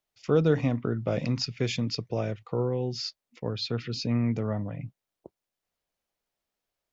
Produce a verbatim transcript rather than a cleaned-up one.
Further hampered by insufficient supply of corals for surfacing the runway.